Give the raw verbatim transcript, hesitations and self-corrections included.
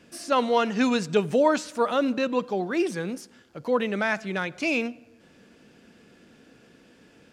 someone who is divorced for unbiblical reasons, according to Matthew nineteen,